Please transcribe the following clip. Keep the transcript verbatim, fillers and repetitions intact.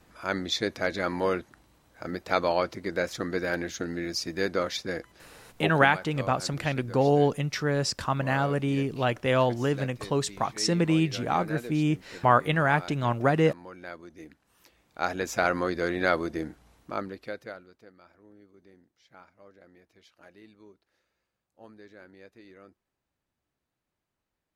همیشه تجمل همه طبقاتی که دستشون به دهنشون میرسیده داشته. Interacting about some kind of goal, interest, commonality, like they all live in a close proximity, geography, are interacting on Reddit. اهل سرمایه‌داری نبودیم. مملکت البته محرومی بودیم. شهرها جمعیتش قلیل بود. عمده جمعیت ایران